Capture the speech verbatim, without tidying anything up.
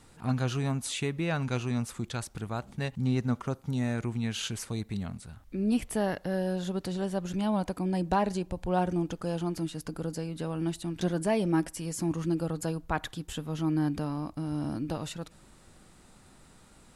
angażując siebie, angażując swój czas prywatny, niejednokrotnie również swoje pieniądze. Nie chcę, żeby to źle zabrzmiało, ale taką najbardziej popularną czy kojarzącą się z tego rodzaju działalnością, czy rodzajem akcji są różnego rodzaju paczki przywożone do, do ośrodków.